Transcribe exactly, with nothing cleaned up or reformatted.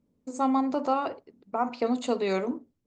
Zamanda da ben piyano çalıyorum.